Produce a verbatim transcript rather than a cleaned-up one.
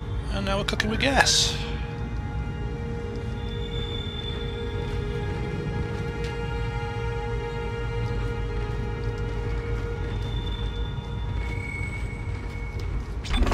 And now we're cooking with gas.